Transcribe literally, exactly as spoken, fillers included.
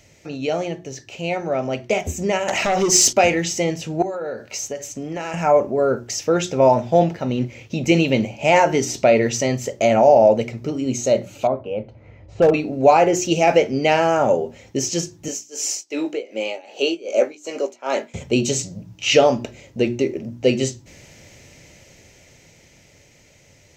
I'm yelling at this camera. I'm like, that's not how his spider sense works. That's not how it works. First of all, in Homecoming, he didn't even have his spider sense at all. They completely said, fuck it. So he, why does he have it now? This just, this, this stupid, man. I hate it every single time. They just jump. Like, they just...